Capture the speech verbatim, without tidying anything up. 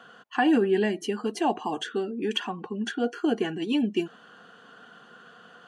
还有一类结合轿跑车与敞篷车特点的硬顶